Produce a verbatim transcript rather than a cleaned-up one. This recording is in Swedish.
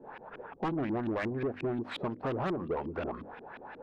Och nu är en längre finns som tar hand om dem.